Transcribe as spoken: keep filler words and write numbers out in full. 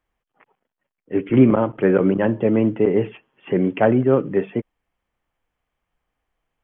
El clima predominantemente es semicálido de seca a húmedo.